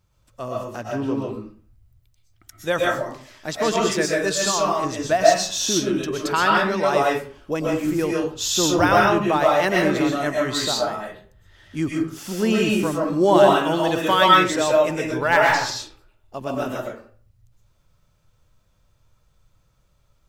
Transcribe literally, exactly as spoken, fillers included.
of Adullam. Therefore, I suppose you could say that this song is best suited to a time in your life when you feel surrounded by enemies on every side. You flee from one only to find yourself in the grasp of another.